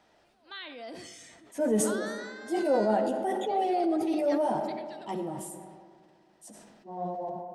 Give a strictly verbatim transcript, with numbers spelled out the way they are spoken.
骂人。そうです。授業は一般教養の授業はあります。